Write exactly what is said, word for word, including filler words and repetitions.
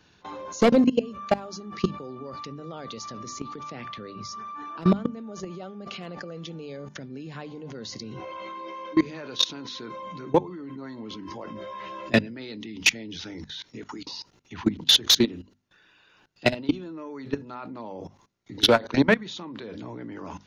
seventy-eight thousand people worked in the largest of the secret factories. Among them was a young mechanical engineer from Lehigh University. We had a sense that, that what we were doing was important, and it may indeed change things if we if we succeeded. And even though we did not know exactly, maybe some did, don't get me wrong,